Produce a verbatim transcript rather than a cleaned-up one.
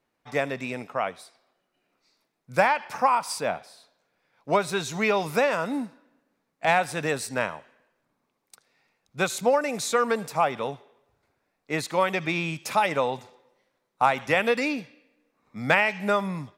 identity in Christ. That process was as real then as it is now. This morning's sermon title is going to be titled Identity Magnum